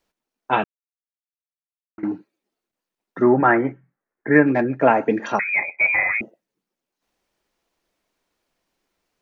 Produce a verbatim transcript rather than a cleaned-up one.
รู้ไหม เรื่องนั้นกลายเป็นข่าว